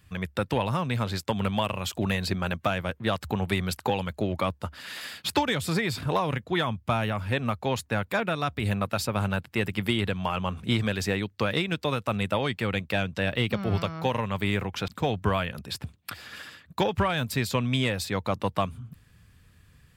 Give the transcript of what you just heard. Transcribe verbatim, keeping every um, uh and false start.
Nimittäin tuollahan on ihan siis tommonen marraskuun ensimmäinen päivä jatkunut viimeiset kolme kuukautta. Studiossa siis Lauri Kujanpää ja Henna Kostea. Käydään läpi, Henna, tässä vähän näitä tietenkin viihdemaailman ihmeellisiä juttuja. Ei nyt oteta niitä oikeudenkäyntejä eikä puhuta mm. koronaviruksesta, Kobe Bryantista. Kobe Bryant siis on mies, joka tota...